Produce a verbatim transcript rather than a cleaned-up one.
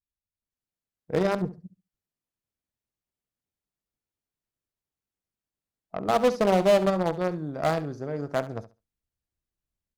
ايه يا عم؟ لا بص، الموضوع والله موضوع الاهلي والزمالك ده تعبني نفسي.